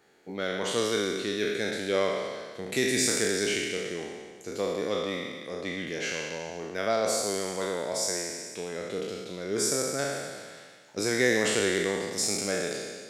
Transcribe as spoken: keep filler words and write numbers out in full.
Mert most azért ki egyébként, hogy a két visszakérdezésig tök jó. Tehát addig, addig, addig ügyes abban, hogy ne válaszoljon, vagy azt szerint tolja a történetet, mert ő szeretne. Azért Gergely most eléggé dolgozott, szerintem egy